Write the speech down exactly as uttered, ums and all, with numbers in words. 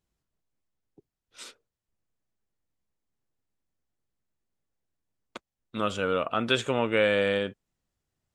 No sé, bro. Antes como que